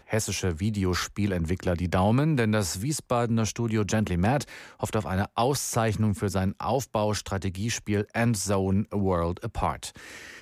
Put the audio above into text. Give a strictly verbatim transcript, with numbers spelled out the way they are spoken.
hessische Videospielentwickler die Daumen, denn das Wiesbadener Studio Gently Mad hofft auf eine Auszeichnung für sein Aufbaustrategiespiel Endzone: World Apart.